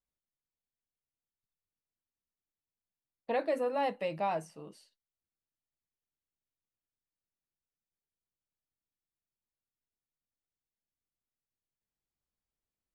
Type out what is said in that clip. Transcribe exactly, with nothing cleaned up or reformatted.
Creo que esa es la de Pegasus.